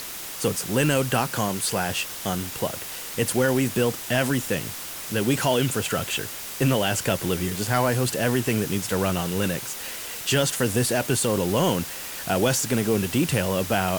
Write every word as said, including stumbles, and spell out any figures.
So it's linode.com slash unplug. It's where we've built everything that we call infrastructure in the last couple of years. It's how I host everything that needs to run on Linux. Just for this episode alone, uh, Wes is going to go into detail about